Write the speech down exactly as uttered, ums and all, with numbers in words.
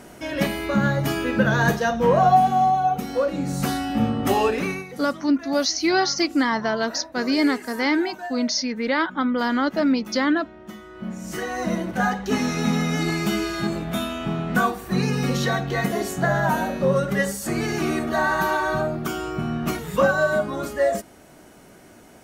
Ele faz vibrar de amor, por isso, por isso... La puntuació assignada a l'expedient acadèmic coincidirà amb la nota mitjana. Senta aqui, não finja que ela está adormecida. Vamos des...